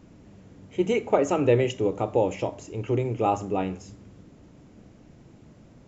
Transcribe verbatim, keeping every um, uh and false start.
he did quite some damage to a couple of shops including glass blinds